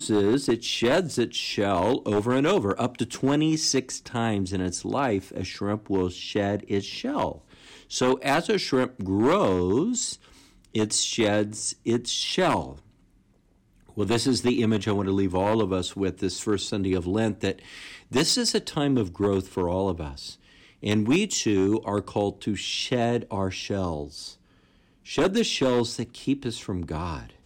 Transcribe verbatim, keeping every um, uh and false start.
it sheds its shell over and over, up to twenty-six times in its life a shrimp will shed its shell. So as a shrimp grows, it sheds its shell. Well, this is the image I want to leave all of us with this first Sunday of Lent, that this is a time of growth for all of us. And we too are called to shed our shells. Shed the shells that keep us from God.